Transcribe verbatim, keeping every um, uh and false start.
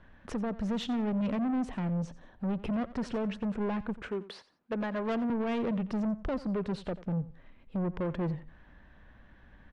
of our position are in the enemy's hands, and we cannot dislodge them for lack of troops. The men are running away, and it is impossible to stop them," he reported.